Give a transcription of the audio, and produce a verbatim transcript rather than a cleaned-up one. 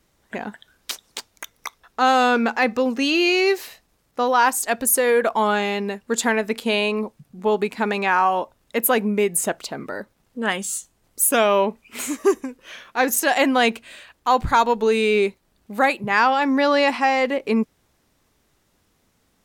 Yeah. Um, I believe the last episode on Return of the King will be coming out. It's like mid-September. Nice. So, I'm still, and like, I'll probably, right now I'm really ahead in